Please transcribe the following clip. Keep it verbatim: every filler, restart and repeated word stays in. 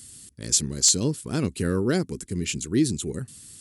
As for myself, I don't care a rap what the Commission's reasons were.